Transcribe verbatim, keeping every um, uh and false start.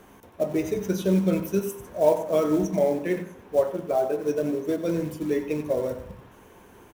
A basic system consists of a roof-mounted water bladder with a movable insulating cover.